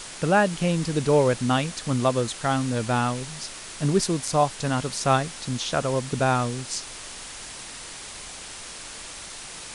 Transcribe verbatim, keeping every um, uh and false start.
The lad came to the door at night, when lovers crown their vows, and whistled soft and out of sight, in shadow of the boughs.